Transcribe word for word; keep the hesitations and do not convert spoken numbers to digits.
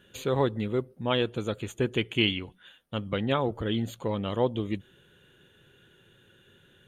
Сьогодні ви маєте захистити Київ – надбання українського народу від